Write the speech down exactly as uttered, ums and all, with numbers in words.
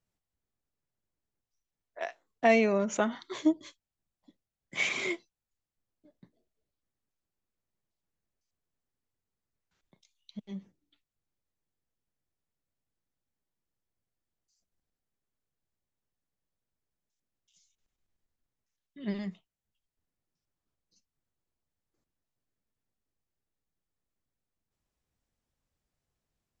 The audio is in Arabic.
ايوه صح. مم.